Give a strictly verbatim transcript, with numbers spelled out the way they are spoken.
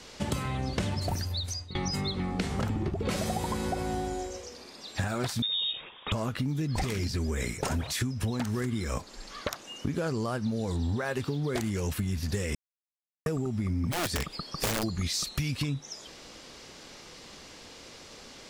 Harrison talking the days away on Two Point Radio. We got a lot more radical radio for you today. There will be music. There will be speaking.